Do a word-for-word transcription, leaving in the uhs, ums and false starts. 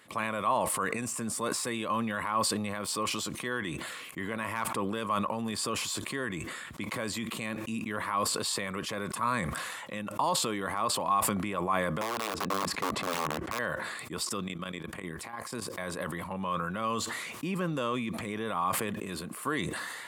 plan at all. For instance, let's say you own your house and you have Social Security. You're going to have to live on only Social Security because you can't eat your house a sandwich at a time. And also your house will often be a liability as it needs continual repair. You'll still need money to pay your taxes, as every homeowner knows. Even though you paid it off, it isn't free.